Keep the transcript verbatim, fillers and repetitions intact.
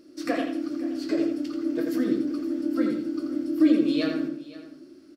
Skype, Skype, the free, free, freemium.